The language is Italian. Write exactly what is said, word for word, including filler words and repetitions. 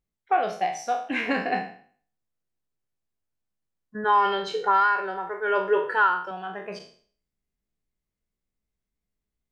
Fa lo stesso. No, non ci parlo, ma proprio l'ho bloccato, ma perché c